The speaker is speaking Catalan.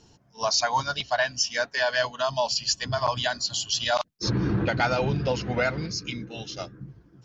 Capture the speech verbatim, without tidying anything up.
La segona diferència té a veure amb el sistema d'aliances socials que cada un dels governs impulsa.